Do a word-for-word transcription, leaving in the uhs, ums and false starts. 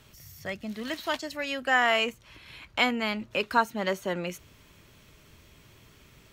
so I can do lip swatches for you guys. And then It Cosmetics sent me